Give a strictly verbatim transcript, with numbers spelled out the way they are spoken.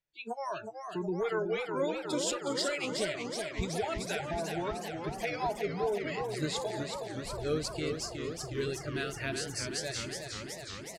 For the winter weight room to summer training camp. He wants that hard work to pay off with more wins this fall. Those kids really come out and have some success.